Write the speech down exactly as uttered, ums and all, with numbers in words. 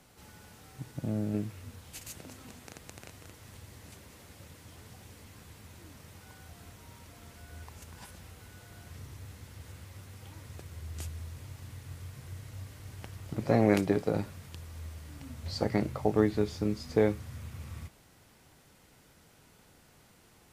Hmm. I think I'm gonna do the second cold resistance too.